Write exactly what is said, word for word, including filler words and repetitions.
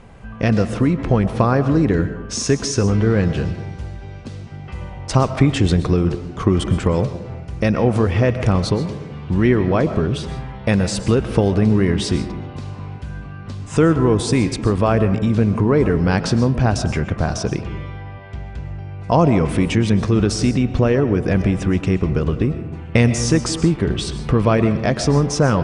and a three point five liter six-cylinder engine. Top features include cruise control, an overhead console, rear wipers, and a split folding rear seat. Third row seats provide an even greater maximum passenger capacity. Audio features include a C D player with M P three capability and six speakers, providing excellent sound